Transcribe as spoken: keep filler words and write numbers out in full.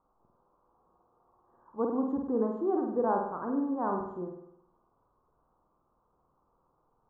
Вот лучше ты начни разбираться, а не меня учи.